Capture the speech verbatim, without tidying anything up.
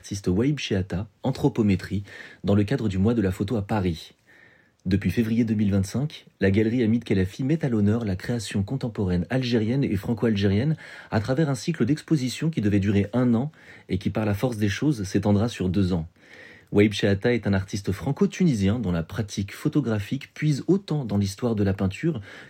L'artiste Waib Sheata, Anthropométrie, dans le cadre du mois de la photo à Paris. Depuis février deux mille vingt-cinq, la galerie Hamid Khelaifi met à l'honneur la création contemporaine algérienne et franco-algérienne à travers un cycle d'expositions qui devait durer un an et qui, par la force des choses, s'étendra sur deux ans. Waib Sheata est un artiste franco-tunisien dont la pratique photographique puise autant dans l'histoire de la peinture